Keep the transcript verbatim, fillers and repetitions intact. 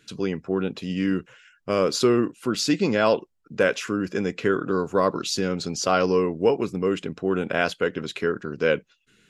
important to you. Uh, so for seeking out that truth in the character of Robert Sims and Silo, what was the most important aspect of his character that